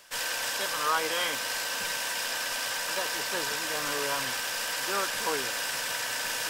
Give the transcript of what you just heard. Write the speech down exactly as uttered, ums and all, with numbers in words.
Getting the right aim. I bet this isn't going to um, do it for you.